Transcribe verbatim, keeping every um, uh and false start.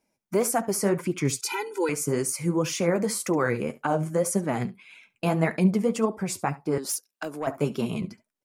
This episode features ten voices who will share the story of this event and their individual perspectives of what they gained.